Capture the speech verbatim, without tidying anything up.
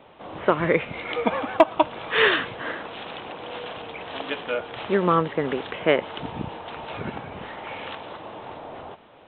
Sorry. Get the... Your mom's gonna be pissed.